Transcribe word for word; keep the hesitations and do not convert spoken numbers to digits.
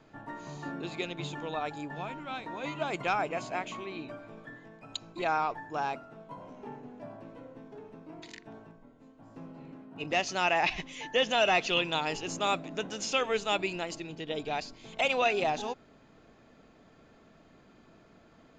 This is gonna be super laggy. Why did I, why did I die? That's actually, yeah, lag. And that's not a, that's not actually nice. It's not, the, the server is not being nice to me today, guys. Anyway, yeah, so